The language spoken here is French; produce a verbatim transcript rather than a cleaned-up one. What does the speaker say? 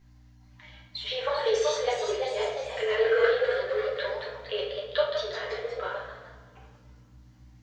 Suivant les sensibilités, l'algorithme de bouton est optimal ou pas.